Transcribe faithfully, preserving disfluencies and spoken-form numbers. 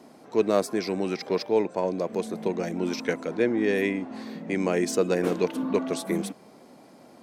Kod nas nižu muzičku školu, pa onda posle toga i muzičke akademije i ima i sada i na doktorskim.